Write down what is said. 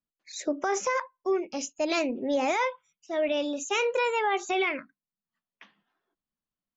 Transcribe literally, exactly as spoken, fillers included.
Suposa un excel·lent mirador sobre el centre de Barcelona.